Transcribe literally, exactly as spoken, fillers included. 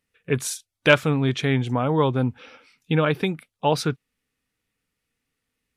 It's definitely changed my world. And, you know, I think also